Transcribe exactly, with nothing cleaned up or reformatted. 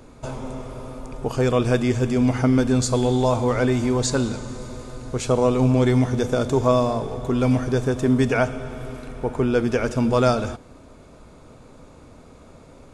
وخير الهدي هدي محمد صلى الله عليه وسلم، وشر الأمور محدثاتها، وكل محدثة بدعة، وكل بدعة ضلالة.